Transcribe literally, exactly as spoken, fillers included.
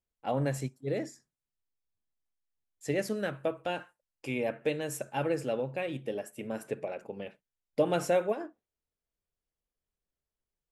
¿Aún así quieres? Serías una papa que apenas abres la boca y te lastimaste para comer. Tomas agua,